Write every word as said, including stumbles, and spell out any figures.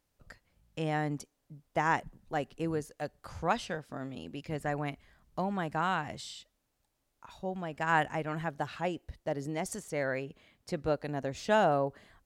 And that, like, it was a crusher for me because I went, oh my gosh, oh my God, I don't have the hype that is necessary to book another show.